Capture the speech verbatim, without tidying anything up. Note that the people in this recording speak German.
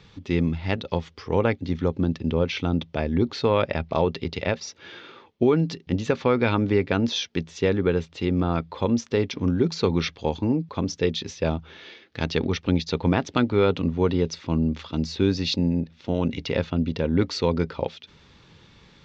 dem Head of Product Development in Deutschland bei Lyxor. Er baut E T Fs. Und in dieser Folge haben wir ganz speziell über das Thema Comstage und Lyxor gesprochen. Comstage ist ja, hat ja ursprünglich zur Commerzbank gehört und wurde jetzt vom französischen Fonds- und E T F-Anbieter Lyxor gekauft.